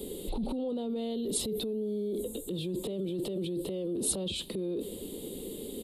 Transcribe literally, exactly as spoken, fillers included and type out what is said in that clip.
Coucou mon Amel, c'est Tony, je t'aime, je t'aime, je t'aime. Sache que